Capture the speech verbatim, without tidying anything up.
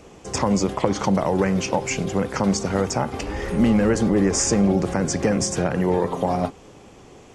Tons of close combat or ranged options when it comes to her attack. I mean, there isn't really a single defence against her, and you will require